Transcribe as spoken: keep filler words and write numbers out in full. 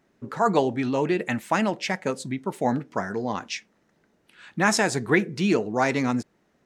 Cargo will be loaded and final checkouts will be performed prior to launch. NASA has a great deal riding on this